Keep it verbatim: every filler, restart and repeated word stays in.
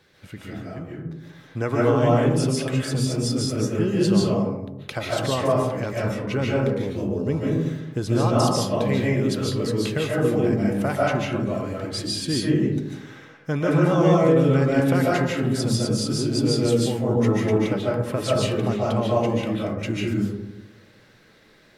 Forgive you. Never mind such consensus as there is on catastrophic anthropogenic global warming is not spontaneous but was carefully manufactured by the I P C C. And never mind that a manufactured consensus is, as former Georgia Tech professor of climatology Doctor Judith